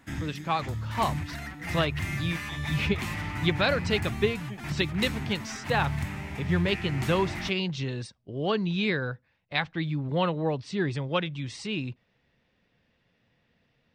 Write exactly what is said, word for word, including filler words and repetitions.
for the Chicago Cubs. It's like, you, you, you better take a big, significant step if you're making those changes one year after you won a World Series. And what did you see?